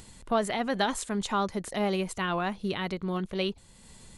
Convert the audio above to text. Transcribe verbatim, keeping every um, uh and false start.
'Twas ever thus from childhood's earliest hour, he added mournfully.